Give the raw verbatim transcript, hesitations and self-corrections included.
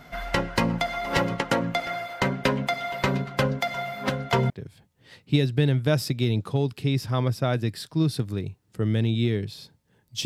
He has been investigating cold case homicides exclusively for many years.